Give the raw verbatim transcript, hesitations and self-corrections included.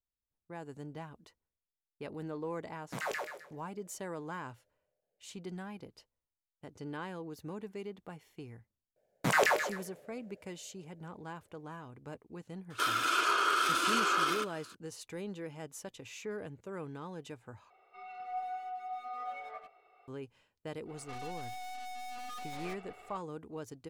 rather than doubt. Yet when the Lord asked, why did Sarah laugh, she denied it. That denial was motivated by fear. She was afraid because she had not laughed aloud, but within herself. As soon as she realized this stranger had such a sure and thorough knowledge of her heart, that it was the Lord. The year that followed was a difficult